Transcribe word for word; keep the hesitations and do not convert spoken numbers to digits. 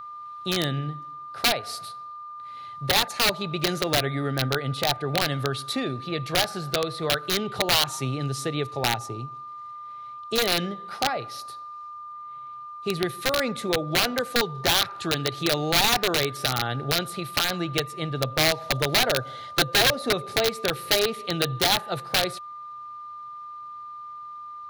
in Christ. That's how he begins the letter, you remember, in chapter one, in verse two. He addresses those who are in Colossae, in the city of Colossae, in Christ. He's referring to a wonderful doctrine that he elaborates on once he finally gets into the bulk of the letter, that those who have placed their faith in the death of Christ